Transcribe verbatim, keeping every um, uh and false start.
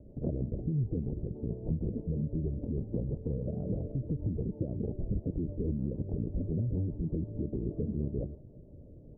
Somos aquí inteligente y empieza a esperada. Estos interesados, este miércoles será a las ochenta y siete de nueve.